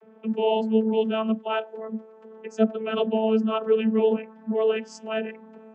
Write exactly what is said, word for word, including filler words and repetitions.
The balls will roll down the platform, except the metal ball is not really rolling, more like sliding.